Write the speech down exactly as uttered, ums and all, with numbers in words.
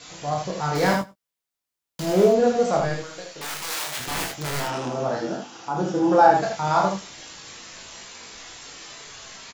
വാസ്തു അറിയാൻ മൂന്നിലൊന്ന് സമയം കൊണ്ട് നമ്മൾ പറയുന്നത് അത് സിമ്പിളായിട്ട് ആറ്